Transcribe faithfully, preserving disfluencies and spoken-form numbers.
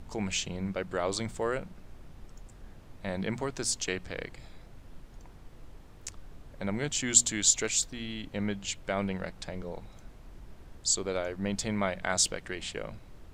local machine by browsing for it and import this JPEG. And I'm going to choose to stretch the image bounding rectangle so that I maintain my aspect ratio.